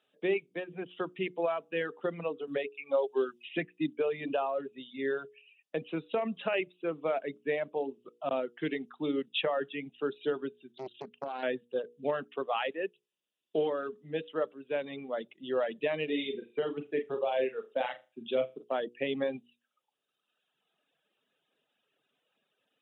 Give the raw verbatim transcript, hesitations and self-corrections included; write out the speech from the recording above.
big business for people out there. Criminals are making over sixty billion dollars a year. And so some types of uh, examples uh, could include charging for services or supplies that weren't provided, or misrepresenting like your identity, the service they provided, or facts to justify payments.